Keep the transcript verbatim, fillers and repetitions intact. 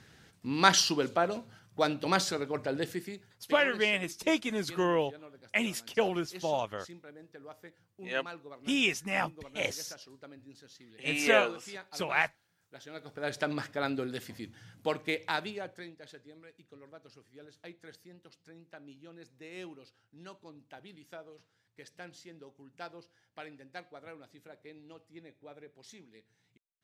más sube el paro, cuanto más se recorta el déficit. Spider-Man has taken his girl and he's killed his father. Yep. He is now pissed. And so, so at La señora Cospedal está enmascarando el déficit, porque a día treinta de septiembre, y con los datos oficiales, hay trescientos treinta millones de euros no contabilizados que están siendo ocultados para intentar cuadrar una cifra que no tiene cuadre posible.